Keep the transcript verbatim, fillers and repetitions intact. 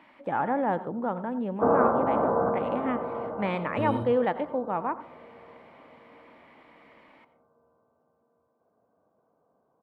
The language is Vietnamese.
Chợ đó là cũng gần đó, nhiều món ngon với bạn cũng rẻ ha. Mà nãy ừ. ông kêu là cái khu Gò Vấp